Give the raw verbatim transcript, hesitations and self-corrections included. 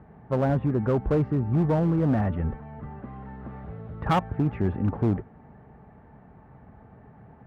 allows you to go places you've only imagined. Top features include